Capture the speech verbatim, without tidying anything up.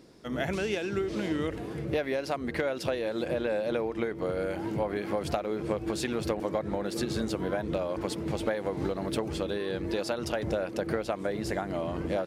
Er han med i alle løbene i øvrigt? Ja, vi er alle sammen. Vi kører alle tre, alle, alle, alle otte løb, øh, hvor, vi, hvor vi starter ud på, på Silverstone for godt en måneds tid siden, som vi vandt, og på, på Spa, hvor vi blev nummer to. Så det, det er os alle tre, der, der kører sammen hver eneste gang. Og, ja,